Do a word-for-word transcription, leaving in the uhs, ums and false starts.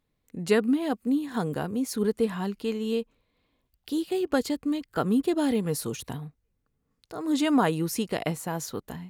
جب میں اپنی ہنگامی صورتحال کے لیے کی گئی بچت میں کمی کے بارے میں سوچتا ہوں تو مجھے مایوسی کا احساس ہوتا ہے۔